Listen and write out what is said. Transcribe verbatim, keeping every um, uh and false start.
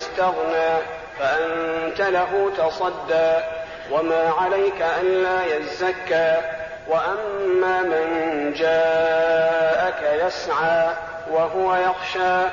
استغنى فأنت له تصدى وما عليك ألا يزكى وأما من جاءك يسعى وهو يخشى